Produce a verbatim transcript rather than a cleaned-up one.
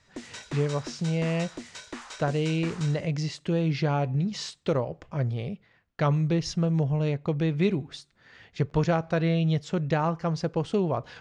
že vlastně tady neexistuje žádný strop ani, kam by jsme mohli jakoby vyrůst. Že pořád tady je něco dál, kam se posouvat.